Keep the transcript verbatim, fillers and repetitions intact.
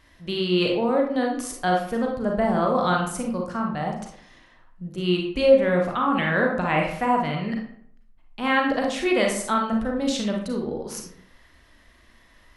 the Ordinance of Philip le Bel on Single Combat, the Theatre of Honor by Favin, and a treatise on the permission of duels.